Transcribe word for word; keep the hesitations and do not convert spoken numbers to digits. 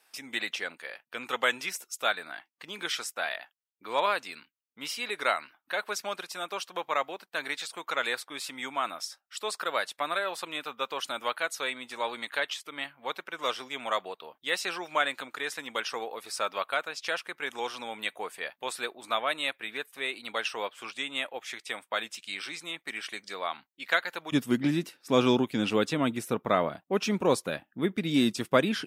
Тинбеличенко. Контрабандист Сталина. Книга шестая. Глава один. Месье Легран, как вы смотрите на то, чтобы поработать на греческую королевскую семью Манос? Что скрывать, понравился мне этот дотошный адвокат своими деловыми качествами, вот и предложил ему работу. Я сижу в маленьком кресле небольшого офиса адвоката с чашкой предложенного мне кофе. После узнавания, приветствия и небольшого обсуждения общих тем в политике и жизни перешли к делам. И как это будет выглядеть? Сложил руки на животе магистр права. Очень просто. Вы переедете в Париж